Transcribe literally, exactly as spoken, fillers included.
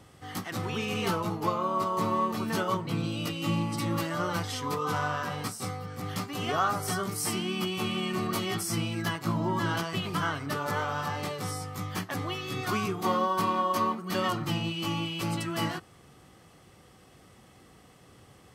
And we awoke with no need to intellectualize the awesome scene we had seen that cool night behind our eyes. And we, we awoke with no need to